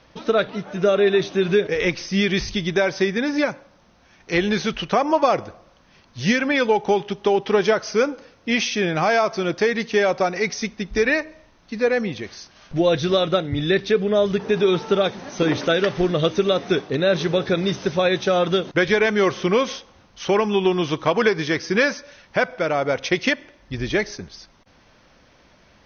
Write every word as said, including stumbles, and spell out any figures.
Trak iktidarı eleştirdi. E, eksiği riski giderseydiniz ya. Elinizi tutan mı vardı? yirmi yıl o koltukta oturacaksın. İşçinin hayatını tehlikeye atan eksiklikleri gideremeyeceksin. Bu acılardan milletçe bunaldık dedi Öztrak. Sayıştay raporunu hatırlattı. Enerji Bakanı'nı istifaya çağırdı. Beceremiyorsunuz, sorumluluğunuzu kabul edeceksiniz, hep beraber çekip gideceksiniz.